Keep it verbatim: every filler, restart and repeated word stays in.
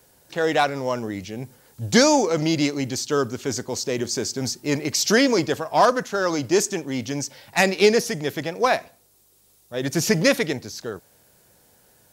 carried out in one region do immediately disturb the physical state of systems in extremely different, arbitrarily distant regions and in a significant way. Right? It's a significant disturbance.